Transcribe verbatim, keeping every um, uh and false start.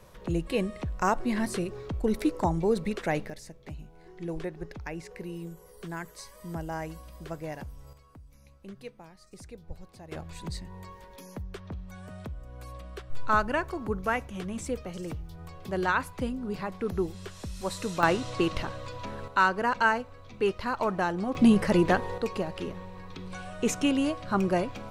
लेकिन आप यहाँ से कुल्फ़ी कॉम्बोज भी ट्राई कर सकते हैं, लोडेड विद आइसक्रीम, नट्स, मलाई वगैरह। इनके पास इसके बहुत सारे ऑप्शंस हैं। आगरा को गुड बाय कहने से पहले the last thing we had to do was to bye पेठा। आगरा आए, पेठा और दालमोट नहीं खरीदा तो क्या किया। इसके लिए हम गए